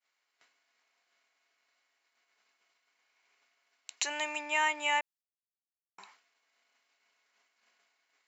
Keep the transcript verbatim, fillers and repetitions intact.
Ты на меня не обиделся?